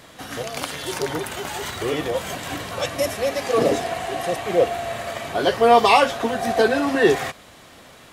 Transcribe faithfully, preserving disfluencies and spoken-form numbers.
Olha como é baixo, como é que está nem no meio.